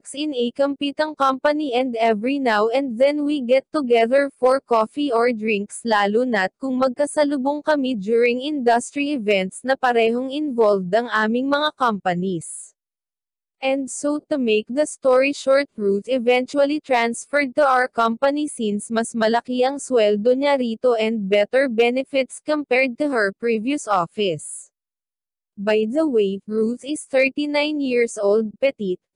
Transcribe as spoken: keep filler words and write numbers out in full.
in a competang company and every now and then we get together for coffee or drinks lalo na't kung magkasalubong kami during industry events na parehong involved ang aming mga companies. And so to make the story short, Ruth eventually transferred to our company since mas malaki ang sweldo niya rito and better benefits compared to her previous office. By the way, Ruth is thirty-nine years old, petite,